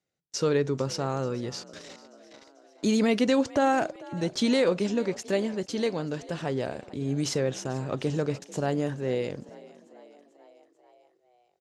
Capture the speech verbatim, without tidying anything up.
sobre tu pasado y eso. Y dime, ¿qué te gusta de Chile o qué es lo que extrañas de Chile cuando estás allá? Y viceversa, o qué es lo que extrañas de,